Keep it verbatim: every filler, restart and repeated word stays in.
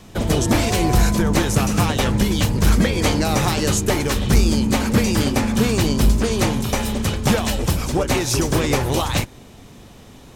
Meaning there is a higher being, meaning a higher state of being, meaning, meaning, meaning. Yo, what is your way of life?